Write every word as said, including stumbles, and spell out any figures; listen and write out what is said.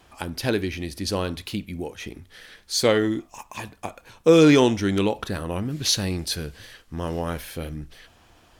and television is designed to keep you watching. So I, I, early on during the lockdown, I remember saying to my wife, um,